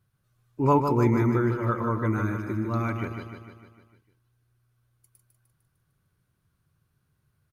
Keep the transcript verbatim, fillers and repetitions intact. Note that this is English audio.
Locally, members are organized in lodges.